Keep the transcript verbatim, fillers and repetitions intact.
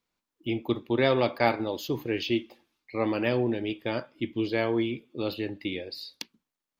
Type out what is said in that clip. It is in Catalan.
Incorporeu la carn al sofregit, remeneu una mica i poseu-hi les llenties.